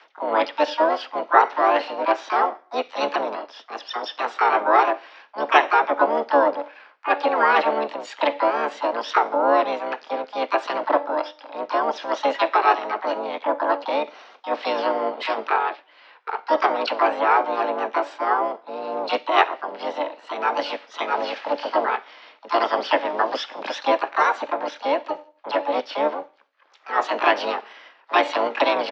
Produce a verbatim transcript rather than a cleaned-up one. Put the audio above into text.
com oito pessoas, com quatro horas de duração e trinta minutos. Nós precisamos pensar agora no cardápio como um todo, para que não haja muita discrepância nos sabores, naquilo que está sendo proposto. Então, se vocês repararem na planilha que eu coloquei, eu fiz um jantar totalmente baseado em alimentação de terra, vamos dizer, sem nada de, sem nada de frutos do mar. Então, nós vamos servir uma brusqueta clássica, brusqueta de aperitivo. A nossa entradinha vai ser um creme de